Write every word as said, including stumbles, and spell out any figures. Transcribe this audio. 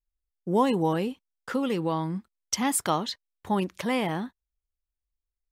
Woy Woy, Coolywong, Tascott, Point Claire.